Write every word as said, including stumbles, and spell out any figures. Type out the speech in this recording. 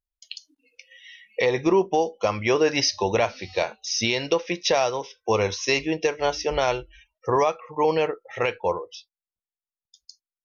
El grupo cambió de discográfica, siendo fichados por el sello internacional Roadrunner Records.